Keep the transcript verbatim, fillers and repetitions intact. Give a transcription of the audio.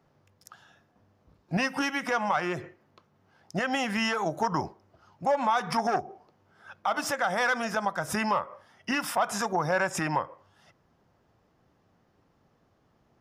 Ni kwibi ke maye. Nyemi viye okodo. Go ma jogo. Abise ka here miza makasima. I fati se go here sema.